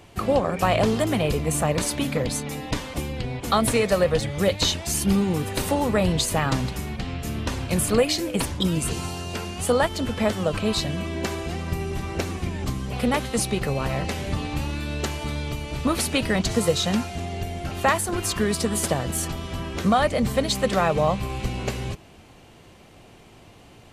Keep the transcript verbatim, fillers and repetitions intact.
core by eliminating the sight of speakers. Oncia delivers rich, smooth, full-range sound. Installation is easy. Select and prepare the location. Connect the speaker wire. Move speaker into position. Fasten with screws to the studs. Mud and finish the drywall.